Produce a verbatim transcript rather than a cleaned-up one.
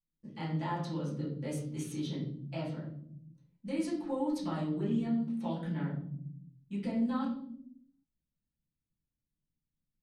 And that was the best decision ever. There is a quote by William Faulkner: "You cannot